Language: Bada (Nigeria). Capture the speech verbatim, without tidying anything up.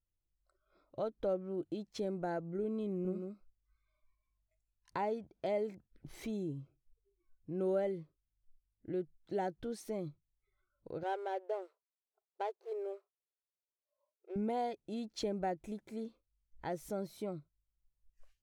Otoblu icembabluninu Aïd-el-Fir, Noël, le, la Toussaint, Ramadan, Paquino, Mai Icembaklikli, Ascension.